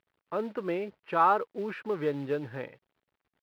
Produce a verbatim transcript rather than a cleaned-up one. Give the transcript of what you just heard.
अंत में चार ऊष्म व्यंजन हैं।